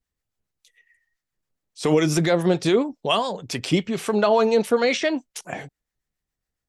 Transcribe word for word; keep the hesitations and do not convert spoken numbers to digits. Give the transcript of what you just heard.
So what does the government do? Well, to keep you from knowing information,